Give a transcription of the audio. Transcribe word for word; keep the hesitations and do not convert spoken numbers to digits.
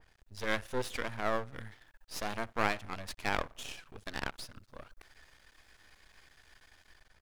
Zarathustra, however, sat upright on his couch with an absent look.